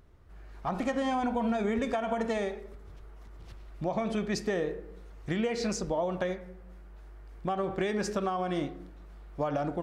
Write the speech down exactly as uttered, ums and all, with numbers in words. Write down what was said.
అంతకితం ఏమనుకుంటున్నా, వీళ్ళు కనపడితే మొహం చూపిస్తే రిలేషన్స్ బాగుంటాయి, మనం ప్రేమిస్తున్నామని వాళ్ళు అనుకుంటారు.